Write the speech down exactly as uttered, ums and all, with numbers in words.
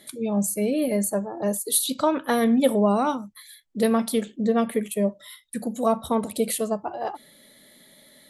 influencer, ça va, je suis comme un miroir de ma, cul- de ma culture. Du coup, pour apprendre quelque chose à,